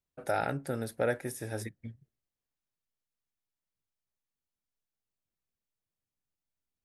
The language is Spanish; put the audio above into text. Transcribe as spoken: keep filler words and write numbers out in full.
tanto, no es para que estés así.